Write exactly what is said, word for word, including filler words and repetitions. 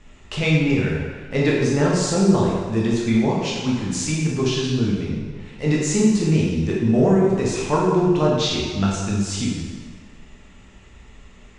came nearer, and it was now so light that as we watched we could see the bushes moving, and it seemed to me that more of this horrible bloodshed must ensue.